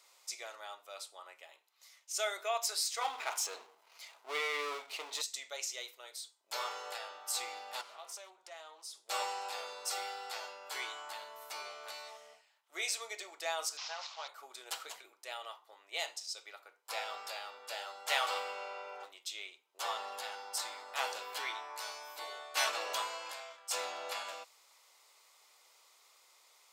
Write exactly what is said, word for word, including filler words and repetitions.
going around verse one again. So in regard to strum pattern, we can just do basic eighth notes, one and two, and I'd say all downs, one and two and three and four. The reason we're going to do all downs is it sounds quite cool doing a quick little down up on the end, so it'd be like a down, down, down, down up on your G, one and two and a three and four and a one and two.